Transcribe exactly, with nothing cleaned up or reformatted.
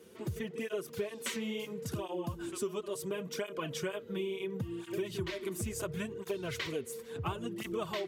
Fehlt dir das Benzin, Trauer, so wird aus meinem Tramp ein Trap-Meme. Welche Wack-M Cs erblinden, wenn er spritzt? Alle, die behaupten,